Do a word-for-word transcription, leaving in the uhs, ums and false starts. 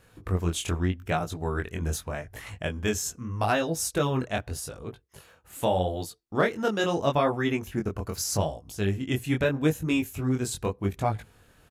privileged to read God's word in this way. And this milestone episode falls right in the middle of our reading through the book of Psalms. And if you've been with me through this book, we've talked